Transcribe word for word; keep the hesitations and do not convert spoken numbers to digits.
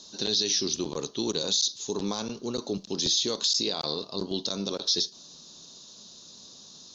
tres eixos d'obertures formant una composició axial al voltant de l'accés principal.